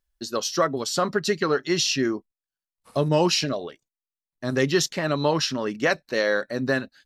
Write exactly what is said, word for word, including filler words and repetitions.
is they'll struggle with some particular issue emotionally, and they just can't emotionally get there. And then